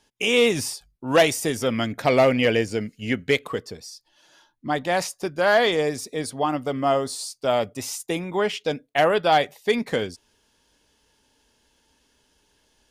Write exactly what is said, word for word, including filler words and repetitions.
Is racism and colonialism ubiquitous? My guest today is, is one of the most uh, distinguished and erudite thinkers.